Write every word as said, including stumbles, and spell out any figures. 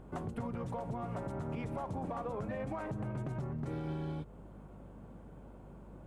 Tout nous comprendre qu'il faut qu'on pardonne moins.